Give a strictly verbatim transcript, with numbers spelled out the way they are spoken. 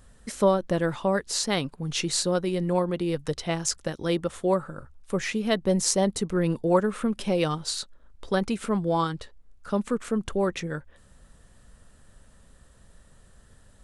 She thought that her heart sank when she saw the enormity of the task that lay before her, for she had been sent to bring order from chaos, plenty from want, comfort from torture,